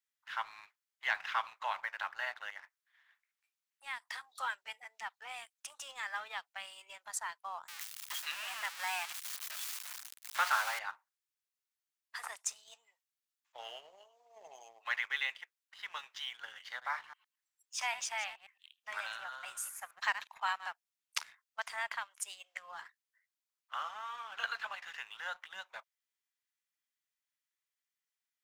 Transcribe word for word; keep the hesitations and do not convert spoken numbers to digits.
ทำอยากทำก่อนเป็นอันดับแรกเลยอะอยากทำก่อนเป็นอันดับแรกจริงๆอ่ะเราอยากไปเรียนภาษาก่อนเป็นอันดับแรกภาษาอะไรอ่ะภาษาจีนโอ้หมายถึงไปเรียนที่ที่เมืองจีนเลยใช่ปะใช่ใช่เราอยากจะไปสัมผัสความแบบวัฒนธรรมจีนดูอ่ะอ๋อแล้วแล้วทำไมเธอถึงเลือกเลือกแบบ